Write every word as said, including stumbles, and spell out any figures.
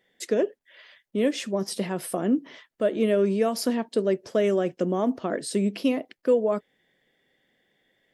It's good. You know, she wants to have fun, but, you know, you also have to like play like the mom part. So you can't go walk